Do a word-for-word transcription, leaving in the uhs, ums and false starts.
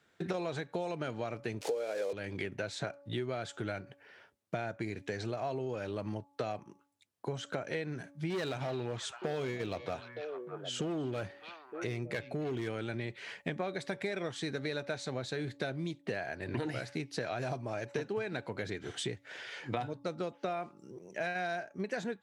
Tuollaisen kolmen vartin koeajolenkin tässä Jyväskylän pääpiirteisellä alueella, mutta koska en vielä halua spoilata sulle enkä kuulijoille, niin enpä oikeastaan kerro siitä vielä tässä vaiheessa yhtään mitään, ennen kuin pääsit itse ajamaan, ettei tule ennakkokäsityksiä. Väh. Mutta tota, ää, mitäs nyt